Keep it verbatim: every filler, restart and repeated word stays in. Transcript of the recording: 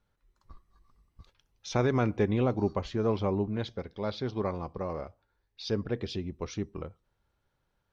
S'ha de mantenir l'agrupació dels alumnes per classes durant la prova, sempre que sigui possible.